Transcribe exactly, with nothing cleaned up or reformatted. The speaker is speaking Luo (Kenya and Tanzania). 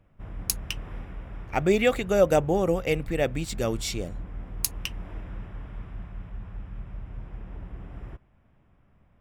Abiriyo kigoyo gaboro en piero abich gauchiel.